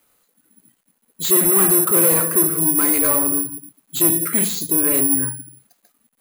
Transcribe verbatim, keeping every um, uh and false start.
J'ai moins de colère que vous, mylord, j'ai plus de haine.